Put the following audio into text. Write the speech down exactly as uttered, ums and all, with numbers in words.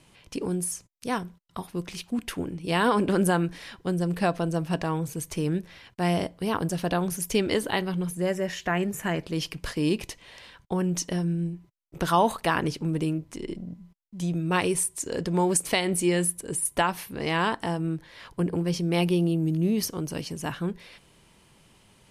die uns ja auch wirklich gut tun, ja, und unserem, unserem Körper, unserem Verdauungssystem, weil ja, unser Verdauungssystem ist einfach noch sehr, sehr steinzeitlich geprägt und ähm, braucht gar nicht unbedingt die meist, the most fanciest stuff, ja, ähm, und irgendwelche mehrgängigen Menüs und solche Sachen.